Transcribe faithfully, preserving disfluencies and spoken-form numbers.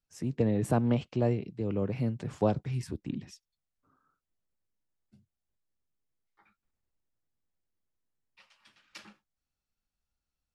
¿sí? Tener esa mezcla de, de olores entre fuertes y sutiles.